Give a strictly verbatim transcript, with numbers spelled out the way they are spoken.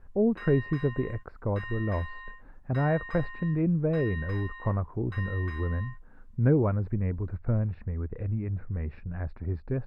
All traces of the ex-god were lost, and I have questioned in vain old chronicles and old women. No one has been able to furnish me with any information as to his